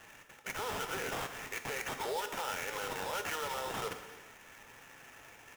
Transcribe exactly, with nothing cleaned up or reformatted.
Because of this, it takes more time and larger amounts of